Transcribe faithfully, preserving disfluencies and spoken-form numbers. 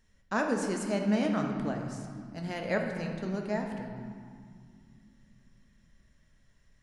I was his head man on the place and had everything to look after.